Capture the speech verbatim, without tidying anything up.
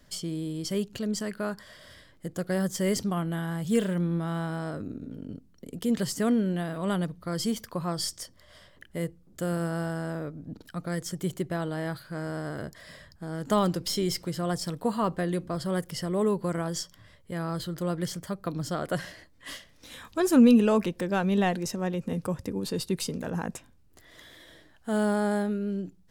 seiklemisega, et aga jah, et see esmane hirm kindlasti on, oleneb ka sihtkohast, et äh, aga et see tihtipeale jah, äh, taandub siis, kui sa oled seal kohapeal juba, sa oledki seal olukorras ja sul tuleb lihtsalt hakkama saada. On sul mingi loogika ka, mille järgi sa valid neid kohti, kuhu sa just üksinda lähed? Ähm,